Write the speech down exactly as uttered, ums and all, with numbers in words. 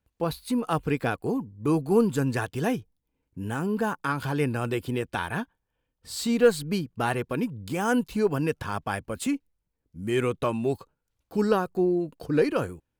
पश्चिम अफ्रिकाको डोगोन जनजातिलाई नाङ्गा आँखाले नदेखिने तारा सिरस बी बारे पनि ज्ञान थियो भन्ने थाहा पाएपछि मेरो त मुख खुलाको खुलै रह्यो।